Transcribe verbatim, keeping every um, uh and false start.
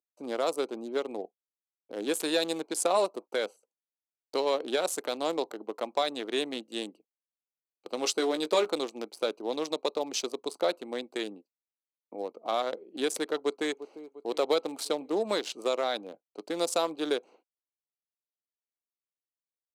ни разу это не вернул. Если я не написал этот тест, то я сэкономил как бы компании время и деньги. Потому что его не только нужно написать, его нужно потом еще запускать и мейнтейнить. Вот. А если как бы ты вот об этом всем думаешь заранее, то ты на самом деле